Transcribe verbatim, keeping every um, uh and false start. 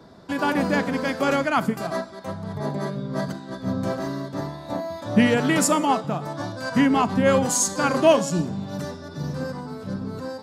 Qualidade técnica e coreográfica de Elisa Mota e Matheus Cardoso.